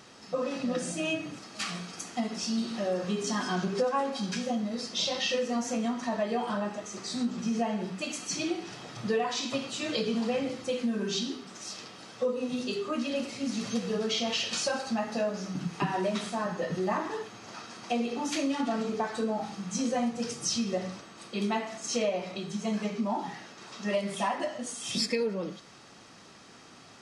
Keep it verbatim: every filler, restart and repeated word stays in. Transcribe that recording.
Aurélie Mossé, euh, qui euh, détient un doctorat, est une designeuse, chercheuse et enseignante travaillant à l'intersection du design textile, de l'architecture et des nouvelles technologies. Aurélie est co-directrice du groupe de recherche Soft Matters à l'ENSAD Lab. Elle est enseignante dans les départements design textile et matière et design vêtements de l'ENSAD. Jusqu'à aujourd'hui.